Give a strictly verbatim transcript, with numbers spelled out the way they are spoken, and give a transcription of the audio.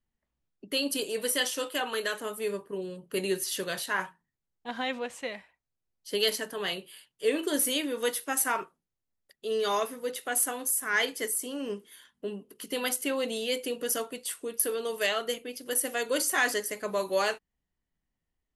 Entendi. E você achou que a mãe dela estava viva por um período? Você chegou a achar? Aham, e você? Cheguei a achar também. Eu, inclusive, vou te passar em off, eu vou te passar um site, assim, um- que tem umas teorias, tem um pessoal que discute sobre a novela, de repente você vai gostar, já que você acabou agora.